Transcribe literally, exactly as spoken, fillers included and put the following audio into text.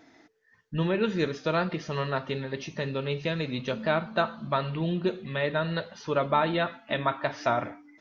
Numerosi ristoranti sono nati nelle città indonesiane di Giacarta, Bandung, Medan, Surabaya e Makassar.